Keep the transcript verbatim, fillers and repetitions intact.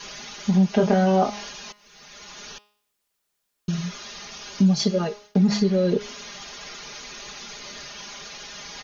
本当だ。面白い。面白い。